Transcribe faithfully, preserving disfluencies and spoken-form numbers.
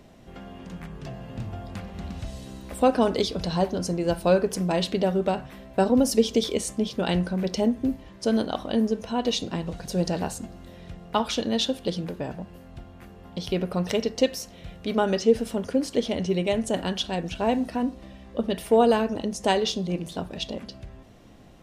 Volker und ich unterhalten uns in dieser Folge zum Beispiel darüber, warum es wichtig ist, nicht nur einen kompetenten, sondern auch einen sympathischen Eindruck zu hinterlassen. Auch schon in der schriftlichen Bewerbung. Ich gebe konkrete Tipps, wie man mit Hilfe von künstlicher Intelligenz sein Anschreiben schreiben kann und mit Vorlagen einen stylischen Lebenslauf erstellt.